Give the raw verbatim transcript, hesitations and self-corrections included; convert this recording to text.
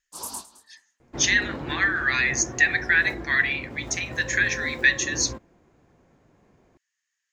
Jim Marurai's Democratic Party retained the Treasury benches.